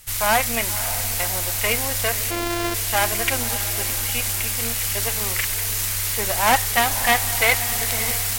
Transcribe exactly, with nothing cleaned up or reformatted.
Five minutes, and when the pain was up, Sabe little moose with his teeth kicking to the roof. So the art stamp cat said to little moose,